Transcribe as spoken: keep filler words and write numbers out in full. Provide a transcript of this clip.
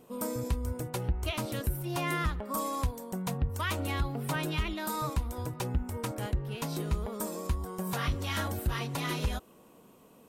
Kesho si yako, fanya ufanyalo, kumbuka kesho. Fanya ufanyayo.